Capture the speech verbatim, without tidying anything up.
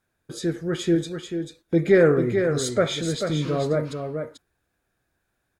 Richard Richard Viguerie, the specialist in direct.